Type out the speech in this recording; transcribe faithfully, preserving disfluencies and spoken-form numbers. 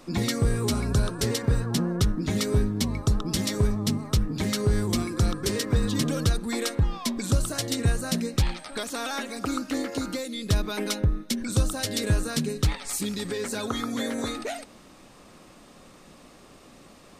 Ndiwe wanga baby, ndiwe, ndiwe, ndiwe wanga baby. Chitonda gwira, zosatira zake, kasaranga kinkinki geni ndabanga. Zosatira zake, sindibeza wi wi wi.